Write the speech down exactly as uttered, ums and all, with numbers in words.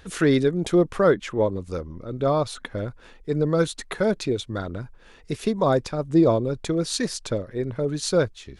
freedom to approach one of them and ask her, in the most courteous manner, if he might have the honour to assist her in her researches.